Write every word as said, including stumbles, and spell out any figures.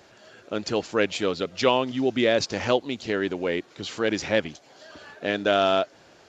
until Fred shows up. Jong, you will be asked to help me carry the weight because Fred is heavy. And uh,